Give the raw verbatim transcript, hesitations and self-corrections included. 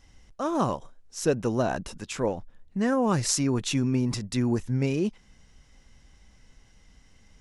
"Oh," said the lad to the Troll, "now I see what you mean to do with me.